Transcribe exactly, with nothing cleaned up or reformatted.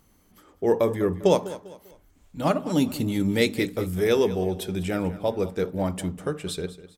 or of your book, not only can you make it available to the general public that want to purchase it,